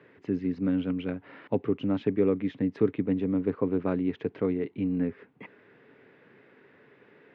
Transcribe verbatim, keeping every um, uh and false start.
decyzji z mężem, że oprócz naszej biologicznej córki będziemy wychowywali jeszcze troje innych